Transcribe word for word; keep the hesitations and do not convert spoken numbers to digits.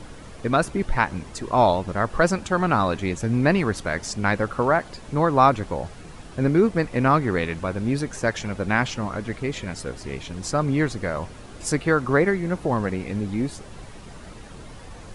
It must be patent to all that our present terminology is in many respects neither correct nor logical, and the movement inaugurated by the music section of the National Education Association some years ago to secure greater uniformity in the use